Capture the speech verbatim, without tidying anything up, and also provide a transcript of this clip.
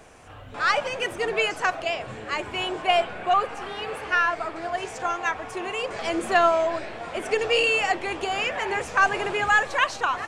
I think it's going to be a tough game. I think that both teams have a really strong opportunity, and so it's going to be a good game, and there's probably going to be a lot of trash talk.